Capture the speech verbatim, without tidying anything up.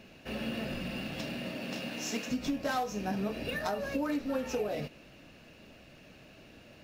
sixty-two thousand. I'm, I'm forty points away.